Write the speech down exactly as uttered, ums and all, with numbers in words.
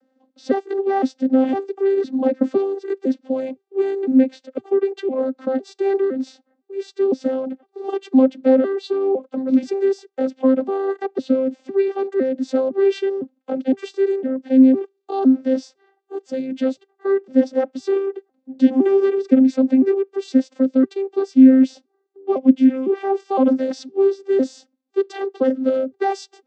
Set the last to nine degrees microphones at this point. When mixed according to our current standards, we still sound much, much better, so I'm releasing this as part of our episode three hundred celebration. I'm interested in your opinion on this. Let's say you just heard this episode, didn't know that it was going to be something that would persist for thirteen plus years. What would you have thought of this? Was this the template, the best